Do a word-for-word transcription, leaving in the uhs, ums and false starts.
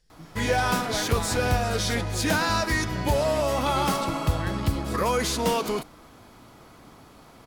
Що це життя від Бога пройшло тут.